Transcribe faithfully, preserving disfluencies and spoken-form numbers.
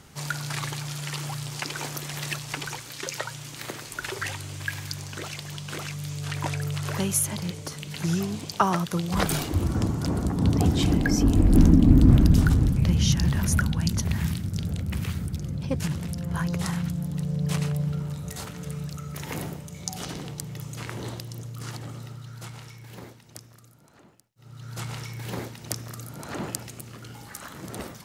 They said it. You are the one. They chose you. They showed us the way to them. Hidden like them.